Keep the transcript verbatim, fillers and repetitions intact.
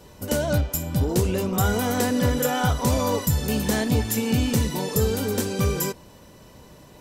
Ulemanan ra'o mihani tibu